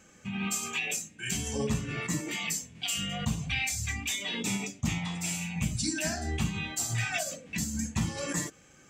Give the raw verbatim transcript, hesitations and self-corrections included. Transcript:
Chile.